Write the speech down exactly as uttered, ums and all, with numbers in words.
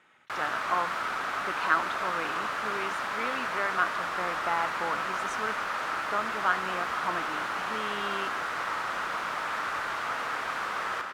of the Count Henri, who is really very much a very bad boy. He's the sort of Don Giovanni of comedy. He